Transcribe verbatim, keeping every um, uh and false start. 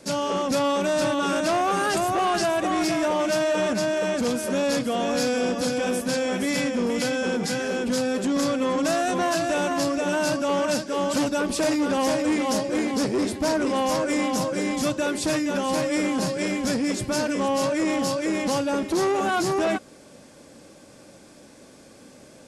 جان منو از مادر میاره جز نگاه تو کس نمیدونه که جنون من در مونه داره شدم شیدایی به هیچ پروایی شدم شیدایی به هیچ پروایی حالم تو